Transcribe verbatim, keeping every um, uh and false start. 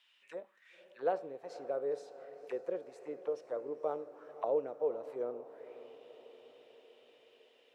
las necesidades de tres distritos que agrupan a una población